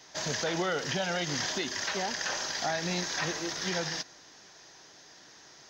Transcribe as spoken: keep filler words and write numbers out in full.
If they were generating steam. Yeah. I mean, it, it, you know.